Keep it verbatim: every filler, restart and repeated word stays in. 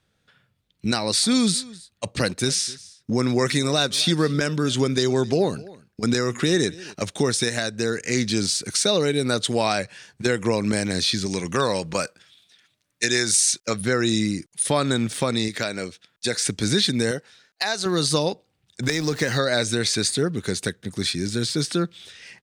Nala Sue's apprentice, when working in the lab, she remembers when they were born, when they were created. Of course, they had their ages accelerated, and that's why they're grown men and she's a little girl. But it is a very fun and funny kind of juxtaposition there. As a result, they look at her as their sister because technically she is their sister.